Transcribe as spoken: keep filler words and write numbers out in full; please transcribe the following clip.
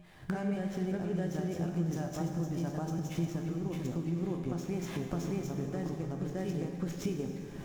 Кроме наблюдательной организации по безопасности и сотрудничеству в Европе, последствия, последствия дальнего наблюдения пустили.